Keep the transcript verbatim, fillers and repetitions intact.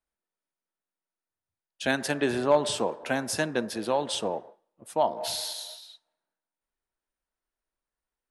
Transcendence is also… transcendence is also false.